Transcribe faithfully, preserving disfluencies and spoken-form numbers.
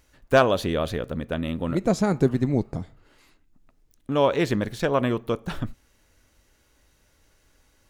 Tällaisia asioita, mitä niin kuin... Mitä sääntöjä piti muuttaa? No esimerkiksi sellainen juttu, että